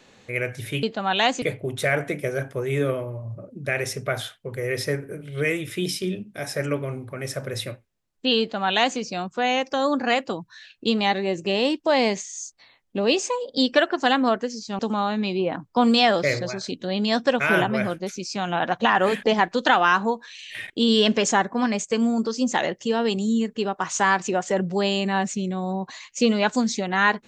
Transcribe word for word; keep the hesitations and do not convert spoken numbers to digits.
Me gratifica Y tomar la decisión. escucharte que hayas podido dar ese paso, porque debe ser re difícil hacerlo con, con esa presión. Sí, tomar la decisión fue todo un reto y me arriesgué y pues lo hice y creo que fue la mejor decisión que he tomado en mi vida. Con Qué miedos, eso bueno. sí, tuve miedos, pero fue Ah, la bueno. mejor decisión, la verdad. Claro, dejar tu trabajo y empezar como en este mundo sin saber qué iba a venir, qué iba a pasar, si iba a ser buena, si no, si no iba a funcionar.